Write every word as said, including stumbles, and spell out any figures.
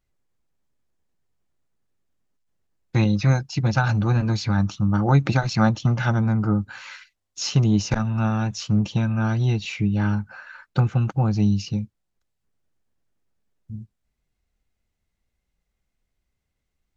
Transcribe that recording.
对，就基本上很多人都喜欢听吧。我也比较喜欢听他的那个《七里香》啊、《晴天》啊、夜曲呀、东风破这一些。嗯